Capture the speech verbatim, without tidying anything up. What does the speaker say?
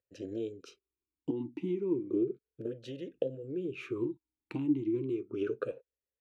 nyingi. Omupiira ogu guri omu maisho kandi eriyo negwiruka.